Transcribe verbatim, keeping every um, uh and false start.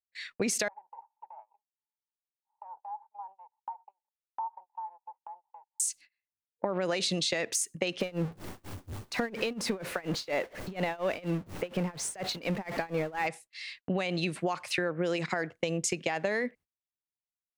We started or relationships, they can turn into a friendship, you know, and they can have such an impact on your life when you've walked through a really hard thing together.